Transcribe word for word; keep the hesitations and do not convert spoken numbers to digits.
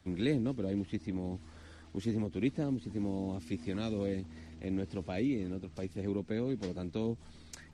inglés, ¿no? Pero hay muchísimos muchísimos turistas, muchísimos aficionados en, en nuestro país, en otros países europeos, y por lo tanto